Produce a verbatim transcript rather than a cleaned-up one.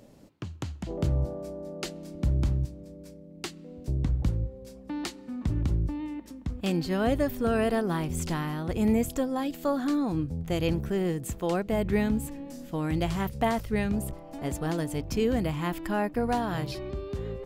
Enjoy the Florida lifestyle in this delightful home that includes four bedrooms, four and a half bathrooms, as well as a two and a half car garage.